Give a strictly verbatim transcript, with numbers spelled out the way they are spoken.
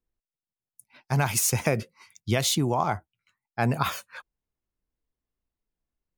And I said, yes, you are. And I,